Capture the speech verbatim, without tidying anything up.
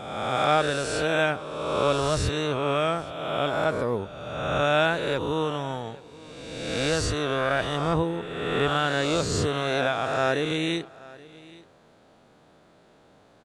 والوصل والأدعو يكون يصل رحمه بمعنى يحسن إلى أقاربه